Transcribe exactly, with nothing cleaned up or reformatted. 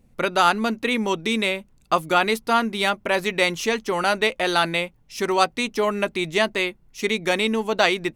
ਪ੍ਰਧਾਨ ਮੰਤਰੀ ਮੋਦੀ ਨੇ ਅਫ਼ਗ਼ਾਨਿਸਤਾਨ ਦੀਆਂ ਪ੍ਰੈਜ਼ੀਡੈਂਸ਼ੀਅਲ ਚੋਣਾਂ ਦੇ ਐਲਾਨੇ ਸ਼ੁਰੂਆਤੀ ਚੋਣ ਨਤੀਜਿਆਂ ਤੇ ਸ੍ਰੀ ਗ਼ਨੀ ਨੂੰ ਵਧਾਈ ਦਿੱਤੀ।